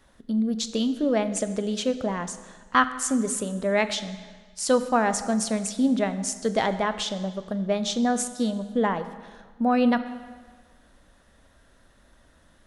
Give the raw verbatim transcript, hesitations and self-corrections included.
in which the influence of the leisure class acts in the same direction, so far as concerns hindrance to the adoption of a conventional scheme of life more in accordance